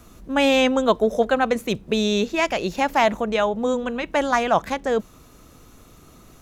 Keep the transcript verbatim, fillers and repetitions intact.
เมย์มึงกับกูคบกันมาเป็นสิบปีเฮี้ยกับอีแค่แฟนคนเดียวมึงมันไม่เป็นไรหรอกแค่เจอ